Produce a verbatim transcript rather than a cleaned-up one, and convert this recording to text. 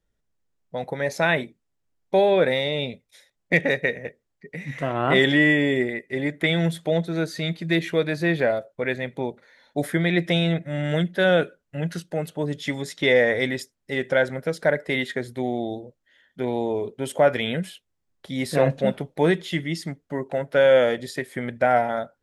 Vamos começar aí. Porém, Tá. ele ele tem uns pontos assim que deixou a desejar. Por exemplo, o filme ele tem muita, muitos pontos positivos que é ele, ele traz muitas características do, do dos quadrinhos, que isso é um Certo. ponto positivíssimo por conta de ser filme da